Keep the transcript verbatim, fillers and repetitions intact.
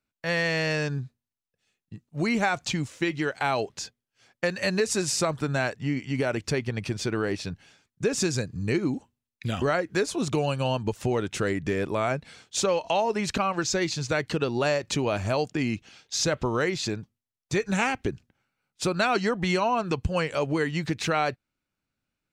and we have to figure out, and, and this is something that you, you got to take into consideration. This isn't new. No. Right? This was going on before the trade deadline. So all these conversations that could have led to a healthy separation didn't happen. So now you're beyond the point of where you could try